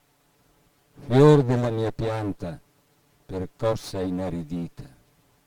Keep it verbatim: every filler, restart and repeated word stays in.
Fior della mia pianta, percossa e inaridita,